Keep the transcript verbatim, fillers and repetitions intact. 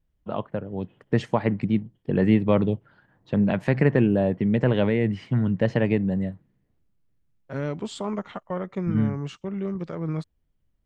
اكتر وتكتشف واحد جديد لذيذ برضه، عشان فكرة التنمية الغبية دي منتشرة جدا يعني. آه، بص عندك حق، ولكن آه، مم. مش كل يوم بتقابل ناس